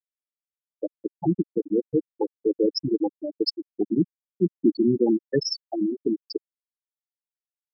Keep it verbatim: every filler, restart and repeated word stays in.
Das bekannte Karriereerfolg der Deutschen Demokratischen Republik ist die Gründung des einundfünfzig.